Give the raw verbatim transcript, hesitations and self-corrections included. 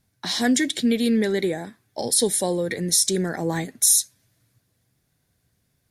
A hundred Canadian militia also followed in the steamer Alliance.